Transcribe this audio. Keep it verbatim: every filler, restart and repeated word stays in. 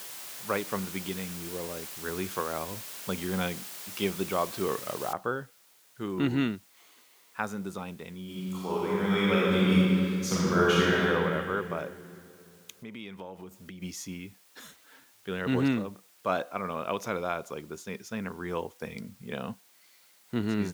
right from the beginning we were like, really, Pharrell? Like, you're gonna give the job to a, a rapper who mm-hmm. hasn't designed any clothing, really, like maybe some merch here or whatever, but maybe involved with B B C, Billionaire mm-hmm. Boys Club. But I don't know. Outside of that, it's like this ain't, this ain't a real thing, you know. Mm-hmm. So he's